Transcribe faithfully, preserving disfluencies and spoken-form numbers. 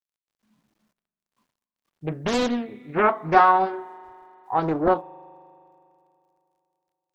The beam dropped down on the work